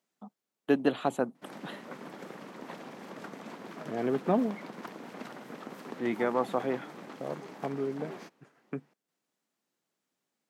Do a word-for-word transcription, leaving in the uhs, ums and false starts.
ضد الحسد. يعني بتنور. إجابة صحيحة. طب الحمد لله.